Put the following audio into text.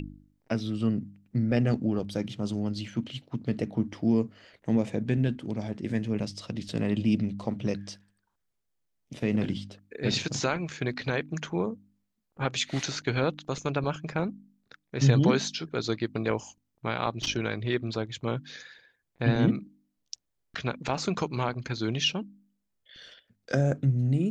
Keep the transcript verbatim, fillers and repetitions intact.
Also so ein Männerurlaub, sage ich mal so, wo man sich wirklich gut mit der Kultur nochmal verbindet oder halt eventuell das traditionelle Leben komplett verinnerlicht, sage Ich ich würde mal. sagen, für eine Kneipentour habe ich Gutes gehört, was man da machen kann. Ist ja ein Mhm, Boys-Trip, also geht man ja auch mal abends schön einheben, sag ich mal. mhm. Ähm, Kna- warst du in Kopenhagen persönlich schon? Äh, nee.